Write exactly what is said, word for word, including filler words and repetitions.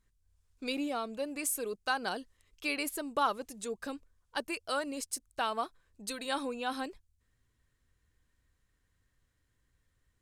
ਮੇਰੀ ਆਮਦਨ ਦੇ ਸਰੋਤਾਂ ਨਾਲ ਕਿਹੜੇ ਸੰਭਾਵਿਤ ਜੋਖ਼ਮ ਅਤੇ ਅਨਿਸ਼ਚਿਤਤਾਵਾਂ ਜੁੜੀਆਂ ਹੋਈਆਂ ਹਨ?